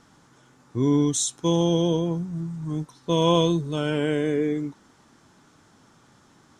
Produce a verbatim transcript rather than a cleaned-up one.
who spoke the language